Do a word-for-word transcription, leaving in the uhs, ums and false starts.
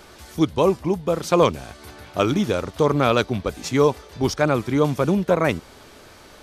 Futbol Club Barcelona. El líder torna a la competició buscant el triomf en un terreny